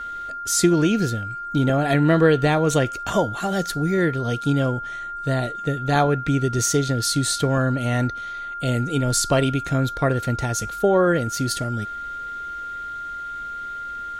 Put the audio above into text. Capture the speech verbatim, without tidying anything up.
Sue leaves him, you know, and I remember that was like, oh, wow, that's weird. Like, you know, that, that, that would be the decision of Sue Storm, and, and, you know, Spidey becomes part of the Fantastic Four, and Sue Storm, like,